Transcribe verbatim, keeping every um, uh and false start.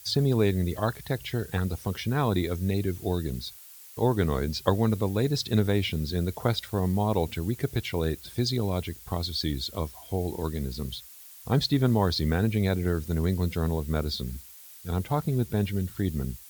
simulating the architecture and the functionality of native organs. Organoids are one of the latest innovations in the quest for a model to recapitulate physiologic processes of whole organisms. I'm Stephen Morrissey, Managing Editor of the New England Journal of Medicine, and I'm talking with Benjamin Friedman,